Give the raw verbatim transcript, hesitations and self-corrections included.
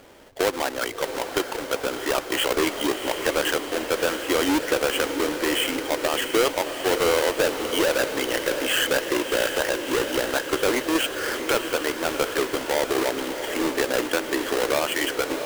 Kormányai kapnak több kompetenciát, és a régióknak kevesebb kompetencia jut, kevesebb döntési hatáskör, akkor az eddigi eredményeket is veszélybe teheti egy ilyen megközelítés. Persze még nem beszéltünk arról, ami szintén egy veszélyforrás, és pedig